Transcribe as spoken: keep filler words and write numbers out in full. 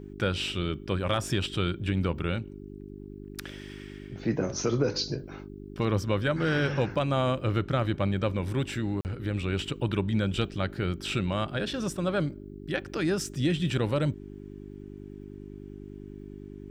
też to raz jeszcze dzień dobry. Witam serdecznie. Porozmawiamy o pana wyprawie. Pan niedawno wrócił. Wiem, że jeszcze odrobinę jetlag trzyma. A ja się zastanawiam, jak to jest jeździć rowerem